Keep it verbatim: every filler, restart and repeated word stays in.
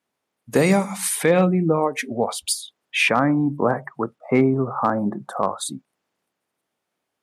They are fairly large wasps, shiny black with pale hind tarsi.